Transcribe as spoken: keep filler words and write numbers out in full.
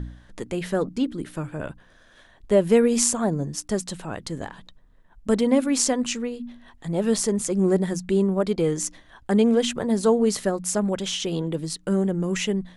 that they felt deeply for her. Their very silence testified to that. But in every century, and ever since England has been what it is, an Englishman has always felt somewhat ashamed of his own emotion